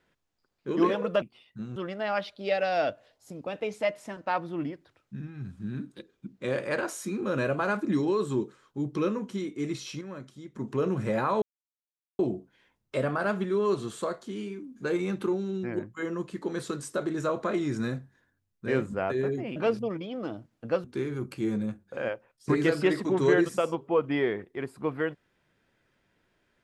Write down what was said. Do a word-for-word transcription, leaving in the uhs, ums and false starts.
Eu, eu lembro da gasolina, hum. eu acho que era cinquenta e sete centavos o litro. Uhum. É, era assim, mano, era maravilhoso. O plano que eles tinham aqui pro plano real era maravilhoso, só que daí entrou um É. governo que começou a destabilizar o país, né? Daí não teve, Exatamente. Gasolina, não gasolina, teve o quê, né? é, Seis porque se esse governo está agricultores. no poder, esse governo